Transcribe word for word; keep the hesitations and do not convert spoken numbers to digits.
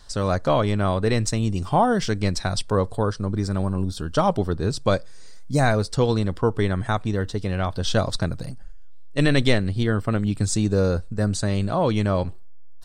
So they're like, oh, you know, they didn't say anything harsh against Hasbro. Of course, nobody's going to want to lose their job over this. But yeah, it was totally inappropriate. I'm happy they're taking it off the shelves kind of thing. And then again, here in front of me, you can see the them saying, oh, you know,